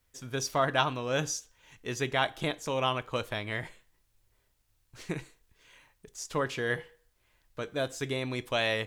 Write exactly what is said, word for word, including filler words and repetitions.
this far down the list is it got canceled on a cliffhanger. It's torture, but that's the game we play